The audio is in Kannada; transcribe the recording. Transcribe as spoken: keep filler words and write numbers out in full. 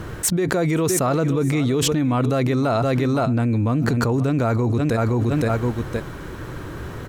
ಬೇಕಾಗಿರೋ ಸಾಲದ ಬಗ್ಗೆ ಯೋಚನೆ ಮಾಡ್ದಾಗೆಲ್ಲ ಅದಾಗೆಲ್ಲ ನಂಗೆ ಮಂಕ್ ಕೌದಂಗ್ ಆಗೋಗುತ್ತೆ ಆಗೋಗುತ್ತೆ ಆಗೋಗುತ್ತೆ